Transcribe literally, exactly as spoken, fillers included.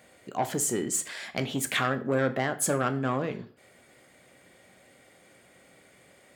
officers, and his current whereabouts are unknown.